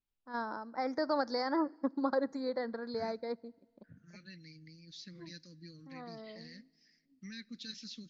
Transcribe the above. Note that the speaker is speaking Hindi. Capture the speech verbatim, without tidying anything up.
हाँ, एल्टो तो मत ले आना। मारुति एट हंड्रेड ले आएगा ही। अरे नहीं नहीं, उससे बढ़िया तो अभी ऑलरेडी है। हाँ। मैं कुछ ऐसे